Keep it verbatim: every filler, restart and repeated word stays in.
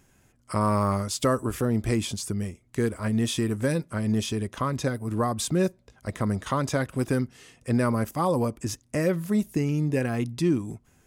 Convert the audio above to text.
Uh, start referring patients to me. Good. I initiate event. I initiate a contact with Rob Smith. I come in contact with him. And now my follow-up is everything that I do